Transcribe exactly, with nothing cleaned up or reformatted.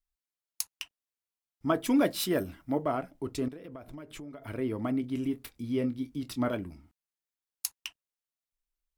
Machunga achiel mobar otenre e bath machunga ariyo manigi lith yien gi it maralum.